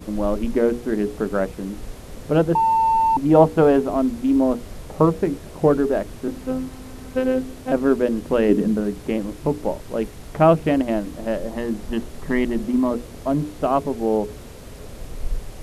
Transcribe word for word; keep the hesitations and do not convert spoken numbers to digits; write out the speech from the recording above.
well. He goes through his progressions. But at the he also is on the most perfect quarterback system that has ever been played in the game of football. Like, Kyle Shanahan ha has just created the most unstoppable